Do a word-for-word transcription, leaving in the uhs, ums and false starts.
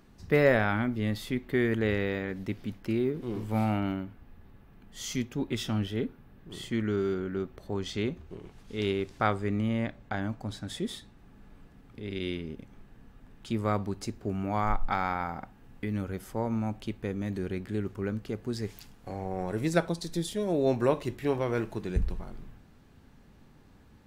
J'espère, hein, bien sûr, que les députés mmh. vont surtout échanger mmh. sur le, le projet mmh. et parvenir à un consensus et qui va aboutir pour moi à une réforme qui permet de régler le problème qui est posé. On révise la Constitution ou on bloque et puis on va vers le code électoral?